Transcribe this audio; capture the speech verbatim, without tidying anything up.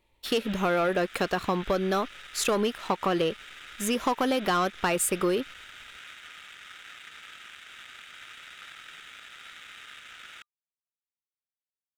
শেষ ধৰৰ দক্ষতা সম্পন্ন শ্ৰমিকসকলে যিসকলে গাঁৱত পাইছেগৈ